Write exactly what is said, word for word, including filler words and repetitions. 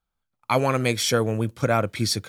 I want to make sure when we put out a piece of